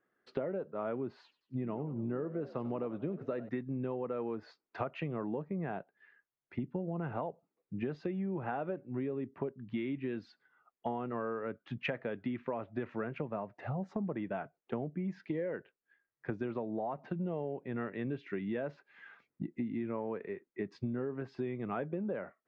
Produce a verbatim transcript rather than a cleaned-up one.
started, I was, you know, nervous on what I was doing because I didn't know what I was touching or looking at. People want to help. Just so you haven't really put gauges on or uh, to check a defrost differential valve, tell somebody that. Don't be scared, because there's a lot to know in our industry. Yes, you, you know, it, it's nervousing, and I've been there.